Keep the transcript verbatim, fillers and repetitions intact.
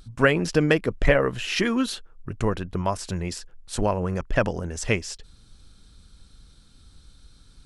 brains to make a pair of shoes?" retorted Demosthenes, swallowing a pebble in his haste.